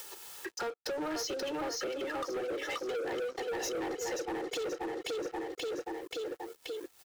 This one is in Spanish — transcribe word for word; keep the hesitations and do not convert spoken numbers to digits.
Obtuvo asimismo premios como el Festival Internacional Cervantino.